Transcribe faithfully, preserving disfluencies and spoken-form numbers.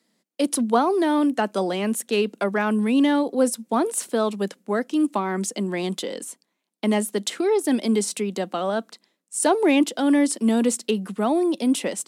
It's well known that the landscape around Reno was once filled with working farms and ranches, and as the tourism industry developed, some ranch owners noticed a growing interest